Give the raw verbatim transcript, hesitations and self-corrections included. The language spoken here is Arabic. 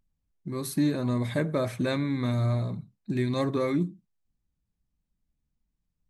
بصي انا بحب افلام آه، ليوناردو قوي.